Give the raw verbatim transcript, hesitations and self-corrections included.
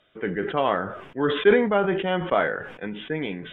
the guitar, were sitting by the campfire and singing